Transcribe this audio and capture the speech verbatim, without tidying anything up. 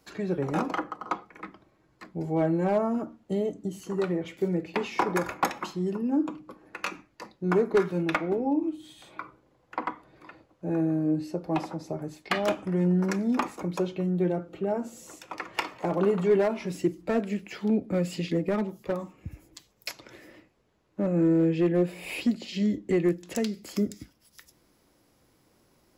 plus rien. Voilà, et ici derrière, je peux mettre les Sugar Peel, le Golden Rose. Euh, ça pour l'instant ça reste là. Le Nyx, comme ça je gagne de la place. Alors les deux là, je sais pas du tout euh, si je les garde ou pas. Euh, j'ai le Fiji et le Tahiti.